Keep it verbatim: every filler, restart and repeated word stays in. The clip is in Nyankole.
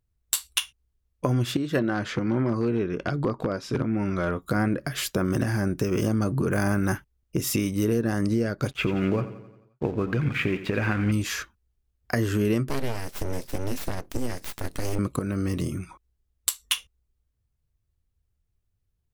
Omushaija nashoma amahurire agu akwatsire omu ngaro kandi ashutamire aha ntebe y'amaguru ana esigire erangi ya kacungwa obwo gamushwekire aha maisho. Ajwaire empare ya kinekye n'esaati ya kitaka y'emikono miraingwa.